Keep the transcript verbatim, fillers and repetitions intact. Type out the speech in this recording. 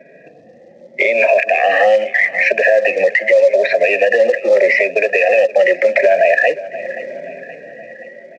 in horta ahaan saddexda degmo tijaabo lagu sameeyo maadaama markii horeysay bulada ay la aqoonay Puntland ay ahayd